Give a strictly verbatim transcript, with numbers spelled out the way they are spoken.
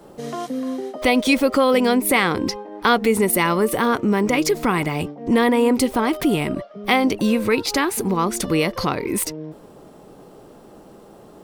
Thank you for calling On Sound. Our business hours are Monday to Friday, nine a m to five p m, and you've reached us whilst we are closed.